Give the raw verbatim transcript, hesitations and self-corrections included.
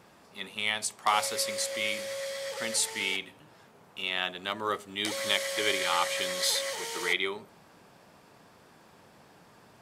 enhanced processing speed, print speed, and a number of new connectivity options with the radio